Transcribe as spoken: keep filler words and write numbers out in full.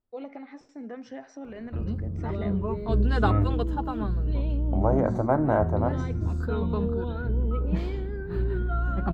بقول لك انا حاسه ان ده مش هيحصل لان 아니? الاوتوكاد سهل 나쁜 거? 어, 눈에 قوي. 나쁜 거 차단하는 거. والله أتمنى أتمنى 아, 그럼, 그럼 그래. 약간